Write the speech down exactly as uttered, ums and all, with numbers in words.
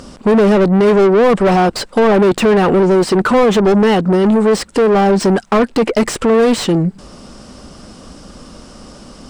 We may have a naval war, perhaps, or I may turn out one of those incorrigible madmen who risk their lives in Arctic exploration.